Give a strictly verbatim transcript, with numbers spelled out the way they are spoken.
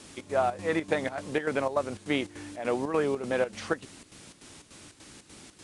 uh, anything bigger than eleven feet, and it really would have made a tricky